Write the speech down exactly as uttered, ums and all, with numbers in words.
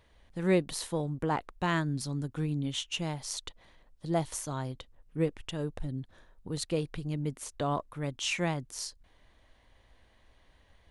The ribs form black bands on the greenish chest. The left side, ripped open, was gaping amidst dark red shreds.